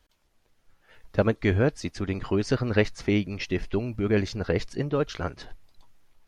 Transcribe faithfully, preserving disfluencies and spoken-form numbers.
Damit gehört sie zu den größeren rechtsfähigen Stiftungen bürgerlichen Rechts in Deutschland.